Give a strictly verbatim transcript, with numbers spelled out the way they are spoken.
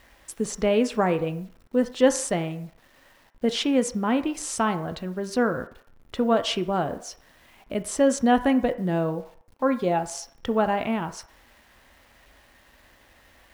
this day's writing with just saying that she is mighty silent and reserved to what she was, and says nothing but no or yes to what I ask.